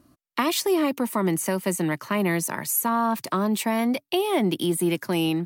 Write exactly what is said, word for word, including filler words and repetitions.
Ashley high-performance sofas and recliners are soft, on-trend, and easy to clean.